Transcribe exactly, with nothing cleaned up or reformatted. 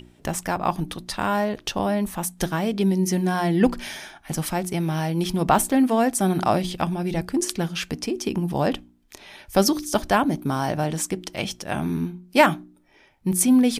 Das gab auch einen total tollen, fast dreidimensionalen Look. Also falls ihr mal nicht nur basteln wollt, sondern euch auch mal wieder künstlerisch betätigen wollt, versucht's doch damit mal, weil das gibt echt, ähm, ja, ein ziemlich